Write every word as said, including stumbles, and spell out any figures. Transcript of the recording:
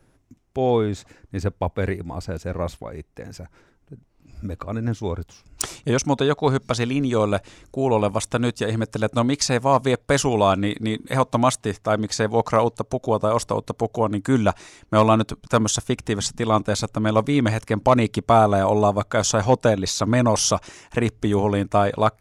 pois, niin se paperi imasee sen rasva itteensä. Mekaaninen suoritus. Ja jos muuten joku hyppäsi linjoille kuulolle vasta nyt ja ihmettelee, että no miksei vaan vie pesulaan, niin, niin ehdottomasti, tai miksei vuokraa uutta pukua tai osta uutta pukua, niin kyllä. Me ollaan nyt tämmöisessä fiktiivisessä tilanteessa, että meillä on viime hetken paniikki päällä ja ollaan vaikka jossain hotellissa menossa rippijuhliin tai